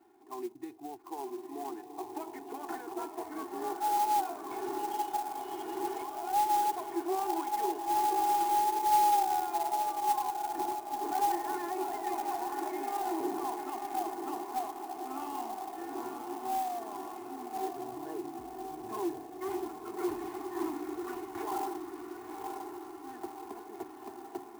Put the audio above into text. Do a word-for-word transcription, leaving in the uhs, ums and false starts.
Tony, Dick Wolf called this morning. I'm fucking talking to that fucking interrupter. What the fuck is wrong with you?